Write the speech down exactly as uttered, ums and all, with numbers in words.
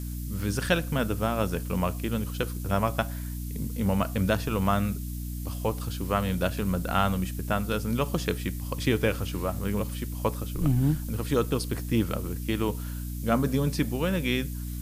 וזה חלק מהדבר הזה, כלומר, כאילו אני חושב, אתה אמרת, אם עמדה של אומן פחות חשובה מעמדה של מדען או משפטן, אז אני לא חושב שהיא, פחות, שהיא יותר חשובה, אני גם לא חושב שהיא פחות חשובה. Mm-hmm. אני חושב שהיא עוד פרספקטיבה, וכאילו, גם בדיון ציבורי נגיד,